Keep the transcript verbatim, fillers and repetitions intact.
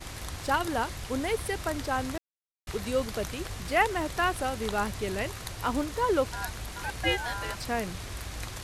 चावला उन्नैस सए पञ्चानबे मे उद्योगपति जय मेहतासँ विवाह कयलनि आ हुनका लोकनिक छनि।